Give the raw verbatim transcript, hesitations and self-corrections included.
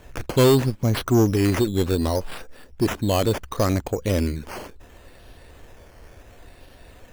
The close of my school days at Rivermouth, this modest chronicle ends.